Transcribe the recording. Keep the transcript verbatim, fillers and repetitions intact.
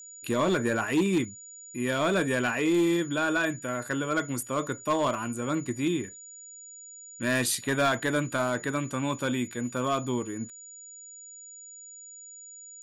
يا ولد يا لعيب. يا ولد يا لعيب، لا لا انت خلي بالك مستواك اتطور عن زمان كتير. ماشي كده كده انت كده انت نقطة ليك، انت بقى دوري انت.